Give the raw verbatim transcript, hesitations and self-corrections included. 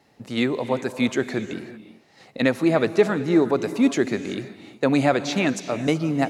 view of what the future could be. And if we have a different view of what the future could be, then we have a chance of making that